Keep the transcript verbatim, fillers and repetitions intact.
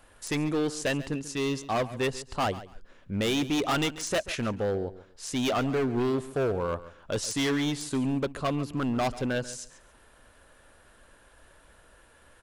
Single sentences of this type may be unexceptionable. See under Rule four. A series soon becomes monotonous